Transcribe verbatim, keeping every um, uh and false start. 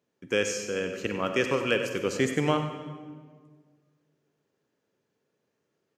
επιχειρηματίες, πώς βλέπεις το οικοσύστημα?